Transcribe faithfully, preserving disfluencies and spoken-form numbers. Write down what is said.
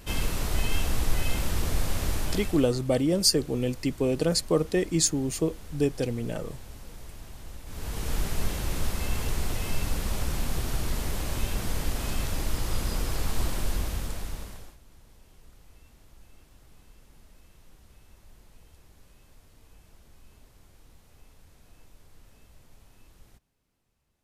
Matrículas varían según el tipo de transporte y su uso determinado.